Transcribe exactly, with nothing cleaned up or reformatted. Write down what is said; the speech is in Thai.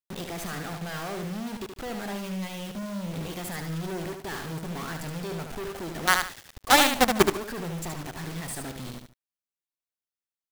เอกสารออกมาว่ามีติดเพิ่มอะไรยังไงเป็นเอกสารนี้เลยหรือเปล่าคุณหมออาจจะไม่ได้มาพูดคุยแต่ว่าก็ยังคงอยู่ก็คือวันจันทร์กับพฤหัสบดี